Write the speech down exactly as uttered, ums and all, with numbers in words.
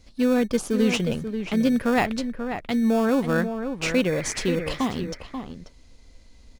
You are disillusioning, you are disillusioning and, incorrect, and incorrect, and moreover, and moreover traitorous to your kind. kind.